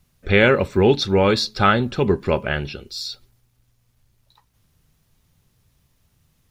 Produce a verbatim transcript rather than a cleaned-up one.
Pair of Rolls-Royce Tyne turboprop engines.